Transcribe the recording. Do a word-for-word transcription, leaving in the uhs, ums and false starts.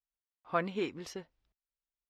håndhævelse